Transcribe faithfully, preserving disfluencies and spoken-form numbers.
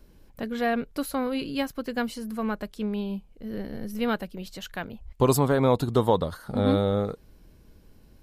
Także tu są, ja spotykam się z dwoma takimi, z dwiema takimi ścieżkami. Porozmawiajmy o tych dowodach. Mhm.